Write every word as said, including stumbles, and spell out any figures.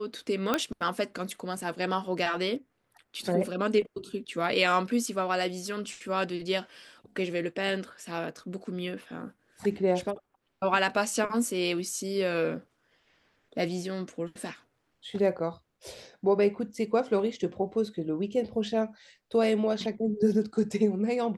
tout est moche, mais en fait, quand tu commences à vraiment regarder, tu trouves Ouais. vraiment des beaux trucs, tu vois. Et en plus, il faut avoir la vision, tu vois, de dire, ok, je vais le peindre, ça va être beaucoup mieux. Enfin, C'est je clair. pense avoir la patience et aussi euh, la vision pour le faire. Je suis d'accord. Bon, bah écoute, tu sais quoi, Florie, je te propose que le week-end prochain, toi et moi, chacun de notre côté, on aille en